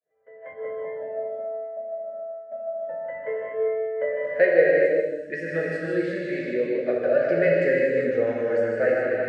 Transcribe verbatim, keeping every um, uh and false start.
Hi guys, this is my explanation video of the ultimate judging in drama versus cycling.